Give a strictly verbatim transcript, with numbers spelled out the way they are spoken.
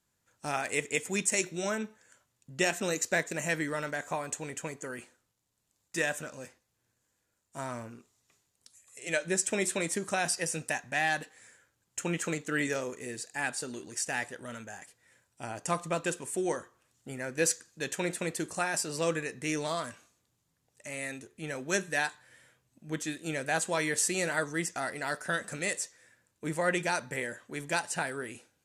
Uh, if, if we take one, definitely expecting a heavy running back haul in twenty twenty-three. Definitely. Um, you know, this twenty twenty-two class isn't that bad. twenty twenty-three, though, is absolutely stacked at running back. Uh, talked about this before. You know, this the twenty twenty-two class is loaded at D-line. And, you know, with that, which is, you know, that's why you're seeing our, our, you know, our current commits. We've already got Bear. We've got Tyree.